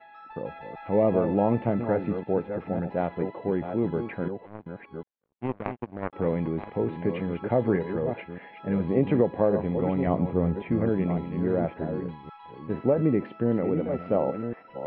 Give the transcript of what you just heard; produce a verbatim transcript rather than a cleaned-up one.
However, longtime Cressy Sports performance athlete Corey Kluber turned pro into his post-pitching recovery approach, and it was an integral part of him going out and throwing two hundred innings year after year. This led me to experiment with it myself.